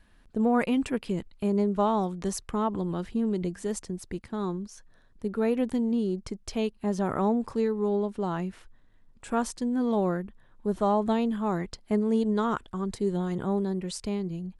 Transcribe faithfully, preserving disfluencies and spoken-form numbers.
The more intricate and involved this problem of human existence becomes, the greater the need to take as our own clear rule of life, "Trust in the Lord with all thine heart, and lean not unto thine own understanding.